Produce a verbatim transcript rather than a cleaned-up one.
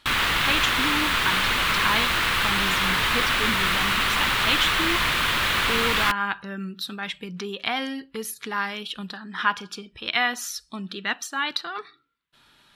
Page View, ein Teil von diesem Kit, den wir senden, ist ein Page View. Oder ähm, zum Beispiel D L ist gleich und dann H T T P S und die Webseite.